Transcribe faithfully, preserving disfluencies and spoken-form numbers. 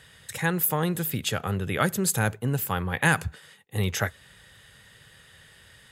can find the feature under the Items tab in the Find My app. Any track